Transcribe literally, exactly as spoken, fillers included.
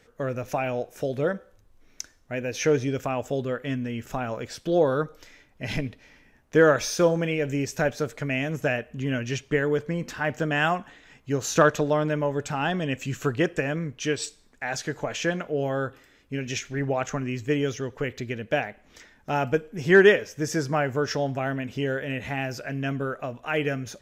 or the file folder, right? That shows you the file folder in the File Explorer. And there are so many of these types of commands that, you know, just bear with me, type them out. You'll start to learn them over time. And if you forget them, just ask a question or, you know, just rewatch one of these videos real quick to get it back. Uh, but here it is. This is my virtual environment here, and it has a number of items